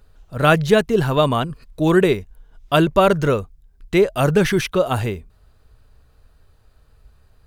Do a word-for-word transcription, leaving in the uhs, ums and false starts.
राज्यातील हवामान कोरडे अल्पार्द्र ते अर्धशुष्क आहे.